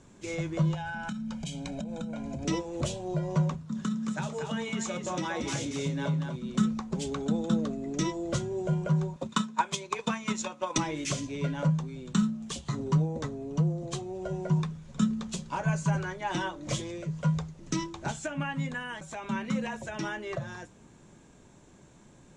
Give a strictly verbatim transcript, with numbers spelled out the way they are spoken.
Gebiya sabu mai soto mai dina amige mai soto mai dingena kui arasana nya ule rasamani na samani rasamani ras